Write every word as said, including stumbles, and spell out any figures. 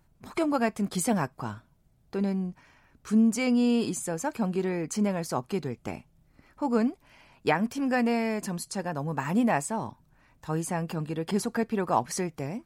폭염과 같은 기상 악화 또는 분쟁이 있어서 경기를 진행할 수 없게 될 때 혹은 양팀 간의 점수차가 너무 많이 나서 더 이상 경기를 계속할 필요가 없을 때